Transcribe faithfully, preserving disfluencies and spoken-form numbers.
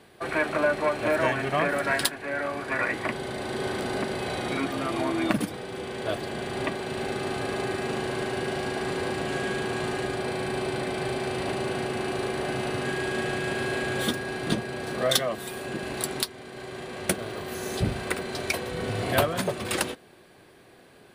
Clear to land one zero, zero nine zero zero eight. Clear to land one zero. Left. Right off. Right off. Cabin.